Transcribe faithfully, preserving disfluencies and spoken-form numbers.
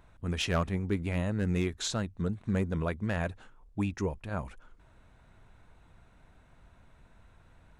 When the shouting began and the excitement made them like mad, we dropped out.